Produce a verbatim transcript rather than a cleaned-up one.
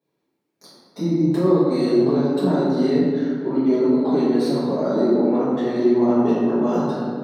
Dog ngo yatangiye urugendo rwo kwemeza ko ari umuraperi wa mbere mu Rwanda.